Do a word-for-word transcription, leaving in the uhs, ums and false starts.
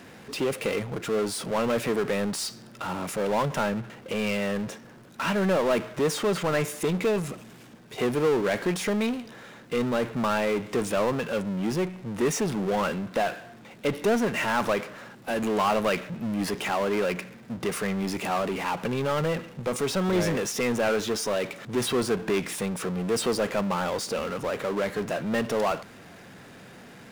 T F K, which was one of my favorite bands uh, for a long time. And I don't know, like, this was when I think of pivotal records for me in, like, my development of music, this is one that it doesn't have, like, a lot of, like, musicality, like, differing musicality happening on it, but for some reason right. it stands out as just, like, this was a big thing for me. This was, like, a milestone of, like, a record that meant a lot.